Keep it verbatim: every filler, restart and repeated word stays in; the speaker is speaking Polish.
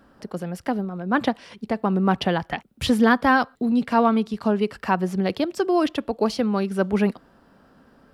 tylko zamiast kawy mamy matcha i tak mamy matcha latte. Przez lata unikałam jakiejkolwiek kawy z mlekiem, co było jeszcze pokłosiem moich zaburzeń